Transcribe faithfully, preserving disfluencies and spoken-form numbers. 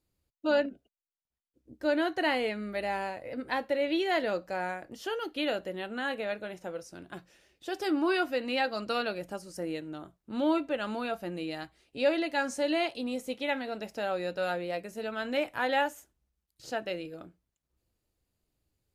Con, con otra hembra, em, atrevida loca. Yo no quiero tener nada que ver con esta persona. Ah, yo estoy muy ofendida con todo lo que está sucediendo. Muy, pero muy ofendida. Y hoy le cancelé y ni siquiera me contestó el audio todavía, que se lo mandé a las... Ya te digo.